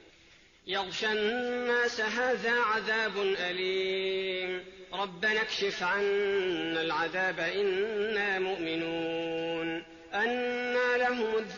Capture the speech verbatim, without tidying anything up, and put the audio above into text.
يغشى الناس هذا عذاب أليم ربنا اكشف عنا العذاب إنا مؤمنون أنى لهم